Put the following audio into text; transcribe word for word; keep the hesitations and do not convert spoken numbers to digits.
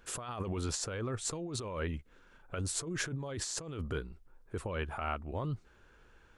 Father was a sailor, so was I, and so should my son have been, if I had had one.